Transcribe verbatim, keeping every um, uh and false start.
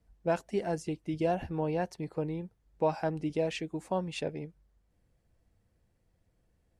وقتی از یکدیگر حمایت میکنیم با همدیگر شکوفا میشویم.